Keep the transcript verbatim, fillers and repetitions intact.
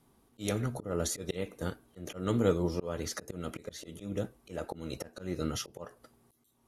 Hi ha una correlació directa entre el nombre d'usuaris que té una aplicació lliure i la comunitat que li dóna suport.